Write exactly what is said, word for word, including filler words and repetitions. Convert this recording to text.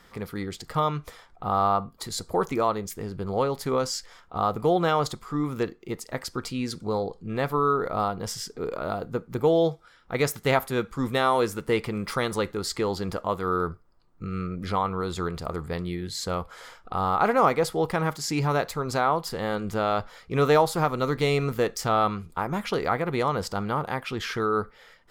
for years to come, uh, to support the audience that has been loyal to us. Uh, the goal now is to prove that its expertise will never uh, necess- uh, the the goal, I guess, that they have to prove now is that they can translate those skills into other um, genres or into other venues. So uh, I don't know. I guess we'll kind of have to see how that turns out. And uh, you know, they also have another game that um, I'm actually, I got to be honest, I'm not actually sure